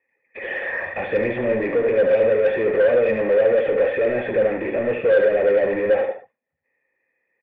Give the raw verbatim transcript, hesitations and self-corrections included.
Asimismo, indicó que el aparato había sido probado en innumerables ocasiones, garantizando su aeronavegabilidad.